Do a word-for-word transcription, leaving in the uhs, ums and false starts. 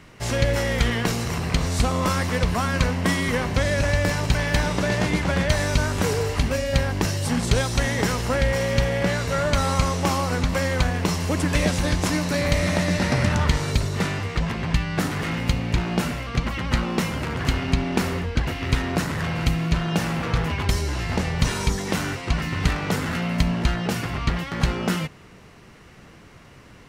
So I can finally be a better man, baby. Who's there to set me free? Girl, morning, baby, would you listen to me?